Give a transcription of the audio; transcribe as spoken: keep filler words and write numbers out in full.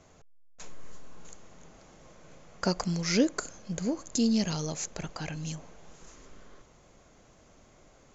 как мужик двух генералов прокормил.